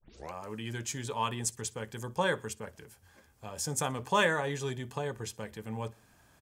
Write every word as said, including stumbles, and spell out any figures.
Well, I would either choose audience perspective or player perspective. Uh, since I'm a player, I usually do player perspective. And what